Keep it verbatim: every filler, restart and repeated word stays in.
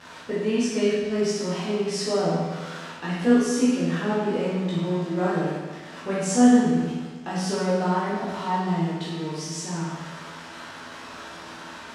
but these gave place to a heavy swell. I felt sick and hardly able to hold the rudder, when suddenly I saw a line of high land towards the south.